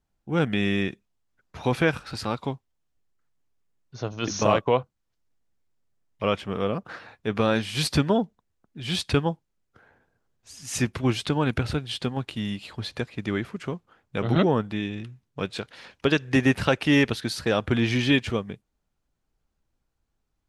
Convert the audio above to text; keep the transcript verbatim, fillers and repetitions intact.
Ouais, mais pour refaire, ça sert à quoi? Ça, fait- Eh ça sert ben, à quoi? voilà, tu me, voilà. Eh ben, justement, justement, c'est pour justement les personnes justement qui, qui considèrent qu'il y a des waifus, tu vois. Il y a beaucoup, Mhm. hein, des, on va dire, pas dire des détraqués parce que ce serait un peu les juger, tu vois, mais